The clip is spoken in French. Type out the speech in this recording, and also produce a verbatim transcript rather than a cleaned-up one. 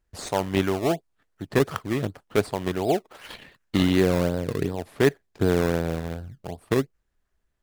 cent mille euros, peut-être, oui, à peu près cent mille euros. Et, euh, et en fait, euh, en fait,